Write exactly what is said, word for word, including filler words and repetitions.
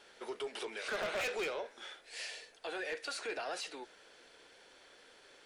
그거 너무 무섭네요. 빼고요. 아, 저는 애프터스쿨의 나나씨도